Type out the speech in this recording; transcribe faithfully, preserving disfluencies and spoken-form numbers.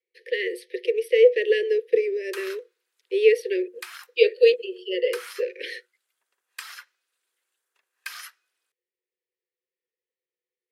Class, perché mi stavi parlando prima, no? E io sono più a quindici adesso.